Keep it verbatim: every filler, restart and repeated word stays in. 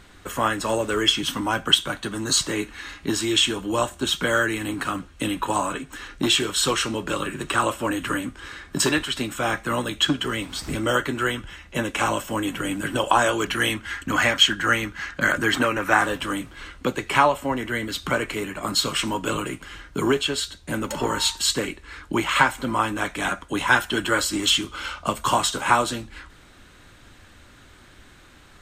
defines all other issues from my perspective in this state is the issue of wealth disparity and income inequality, the issue of social mobility, the California dream. It's an interesting fact. There are only two dreams, the American dream and the California dream. There's no Iowa dream, no Hampshire dream, there's no Nevada dream. But the California dream is predicated on social mobility, the richest and the poorest state. We have to mind that gap. We have to address the issue of cost of housing.